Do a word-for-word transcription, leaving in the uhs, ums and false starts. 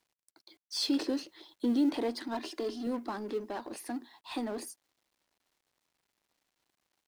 Жишээлбэл энгийн тариач хамгаалалттай Лю Бангийн байгуулсан Хань улс